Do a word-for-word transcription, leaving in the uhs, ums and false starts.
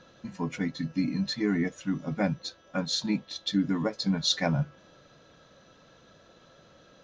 Infiltrated the interior through a vent and sneaked to the retina scanner.